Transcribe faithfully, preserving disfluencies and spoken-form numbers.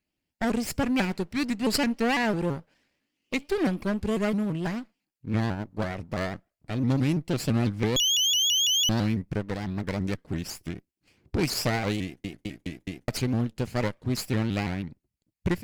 Ho risparmiato più di duecento euro. E tu non comprerai nulla? No, guarda, al momento sono al vero in programma grandi acquisti. Poi sai, mi piace molto fare acquisti online.